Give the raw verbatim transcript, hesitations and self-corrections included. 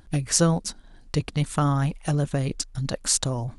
exalt, dignify, elevate and extol.